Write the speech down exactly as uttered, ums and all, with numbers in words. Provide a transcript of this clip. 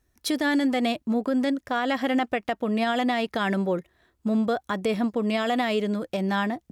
അച്യുതാനന്ദനെ മുകുന്ദൻ കാലഹരണപ്പെട്ട പുണ്യാളനായി കാണുമ്പോൾ മുമ്പ് അദ്ദേഹം പുണ്യാളനായിരുന്നു എന്നാണ്